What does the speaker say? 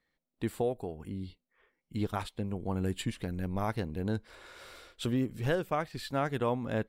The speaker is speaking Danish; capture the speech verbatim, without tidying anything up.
det foregår i, i resten af Norden, eller i Tyskland, af markedet dernede. Så vi, vi havde faktisk snakket om, at